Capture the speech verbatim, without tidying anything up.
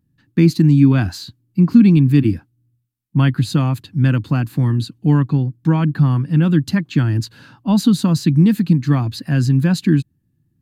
based in the U S, including NVIDIA. Microsoft, Meta Platforms, Oracle, Broadcom, and other tech giants also saw significant drops as investors